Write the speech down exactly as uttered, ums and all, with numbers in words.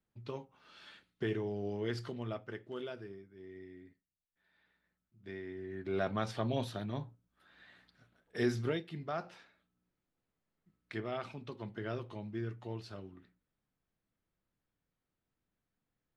pero es como la precuela de, de, de la más famosa, ¿no? Es Breaking Bad, que va junto con pegado con Better Call Saul.